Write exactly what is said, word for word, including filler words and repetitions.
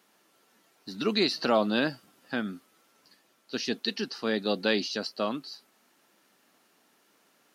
Z drugiej strony, hm, co się tyczy twojego odejścia stąd...